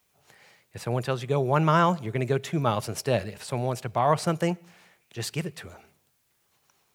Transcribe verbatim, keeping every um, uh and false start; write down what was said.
If someone tells you to go one mile, you're going to go two miles instead. If someone wants to borrow something, just give it to them.